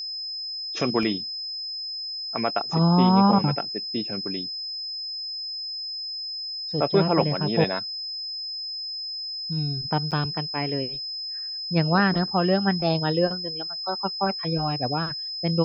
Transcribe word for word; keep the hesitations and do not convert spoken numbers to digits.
ชลบุรีอมตะอ๋ซิตี้นิคมอมอตะซิตี้ชลบุรีสุดเราเพิ่งยอดถไปล่มวันเลยครับผมนี้เลยนะอืมตามตามกันไปเลยอย่างว่าเนอะพอเรื่องมันแดงมาเรื่องหนึ่งแล้วมันก็ค่อยๆทยอยแบบว่าเป็น